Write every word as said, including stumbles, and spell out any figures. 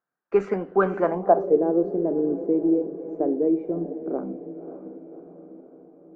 que se encuentran encarcelados en la miniserie Salvation Run.